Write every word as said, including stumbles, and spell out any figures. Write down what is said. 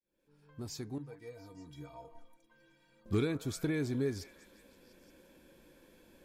Na Segunda Guerra Mundial, durante os treze meses